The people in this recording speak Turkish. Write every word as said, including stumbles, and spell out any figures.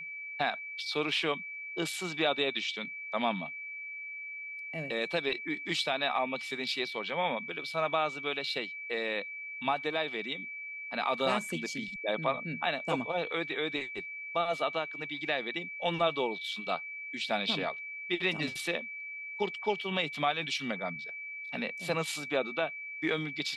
He, soru şu. Issız bir adaya düştün. Tamam mı? Ee, Evet. tabii ü- üç tane almak istediğin şeyi soracağım ama böyle sana bazı böyle şey e, maddeler vereyim. Hani ada Ben hakkında seçeyim. bilgiler Hı, falan. hı, Hani yok tamam. hayır, öyle, de- öyle değil. Bazı ada hakkında bilgiler vereyim. Onlar doğrultusunda üç tane şey Tamam. al. Tamam. Birincisi kurt kurtulma ihtimalini düşünme Gamze. Hani sen Tamam. ıssız bir adada bir ömür